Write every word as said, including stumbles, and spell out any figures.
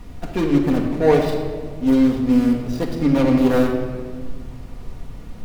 You can, of course, use the sixty millimeter